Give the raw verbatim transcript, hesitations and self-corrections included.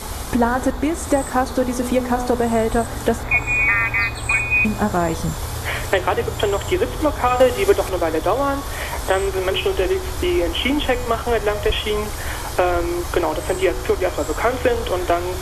Blase, bis der Castor, diese vier Castor-Behälter, das erreichen. Na, gerade gibt es dann noch die Ritzblockade, die wird auch eine Weile dauern. Dann sind Menschen unterwegs, die einen Schienencheck machen entlang der Schienen. Ähm, genau, das sind die Aktionen, die erstmal bekannt sind, und dann